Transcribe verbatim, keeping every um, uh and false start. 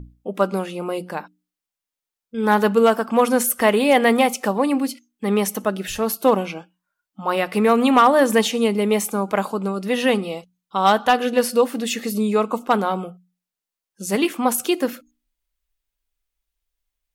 у подножья маяка. Надо было как можно скорее нанять кого-нибудь на место погибшего сторожа. Маяк имел немалое значение для местного пароходного движения, а также для судов, идущих из Нью-Йорка в Панаму. Залив москитов